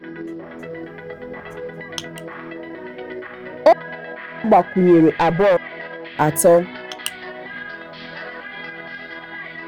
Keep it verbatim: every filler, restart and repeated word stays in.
O gbakwunyere abụọ, atọ.